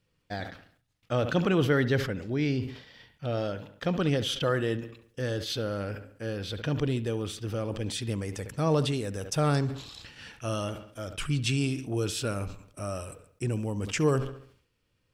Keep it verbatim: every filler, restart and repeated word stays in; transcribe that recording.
Act. Uh, company was very different. We uh, company had started as uh, as a company that was developing C D M A technology at that time. Uh, uh, three G was uh, uh, you know more mature.